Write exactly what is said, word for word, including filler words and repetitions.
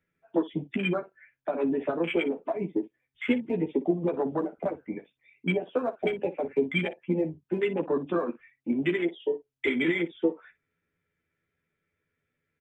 positivas para el desarrollo de los países, siempre que se cumpla con buenas prácticas. Y las zonas francas argentinas tienen pleno control, ingreso, egreso,